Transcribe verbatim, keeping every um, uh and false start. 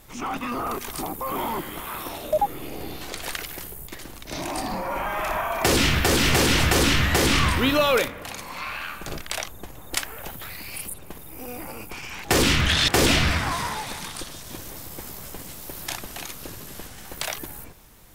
Reloading.